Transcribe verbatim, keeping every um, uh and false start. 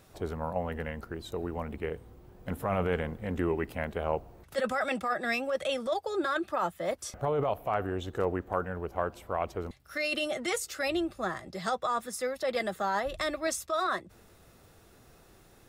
are only going to increase, so we wanted to get in front of it and, and do what we can to help. The department partnering with a local nonprofit. Probably about five years ago, we partnered with Hearts for Autism, creating this training plan to help officers identify and respond